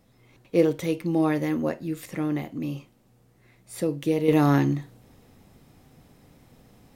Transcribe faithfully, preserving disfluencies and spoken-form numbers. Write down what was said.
It'll take more than what you've thrown at me. So get it on.